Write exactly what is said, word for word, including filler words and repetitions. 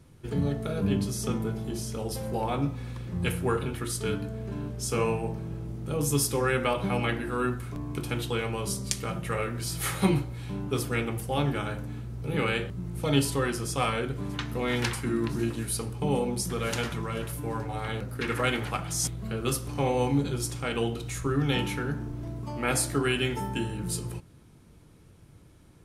Anything like that. He just said that he sells flan if we're interested. So that was the story about how my group potentially almost got drugs from this random flan guy. But anyway, funny stories aside, I'm going to read you some poems that I had to write for my creative writing class. Okay, this poem is titled True Nature, Masquerading Thieves of